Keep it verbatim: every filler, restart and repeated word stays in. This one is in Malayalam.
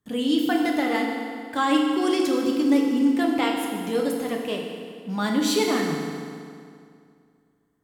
റീഫണ്ട് തരാൻ കൈക്കൂലി ചോദിക്കുന്ന ഇൻകം ടാക്സ് ഉദ്യോഗസ്ഥരൊക്കെ മനുഷ്യരാണോ?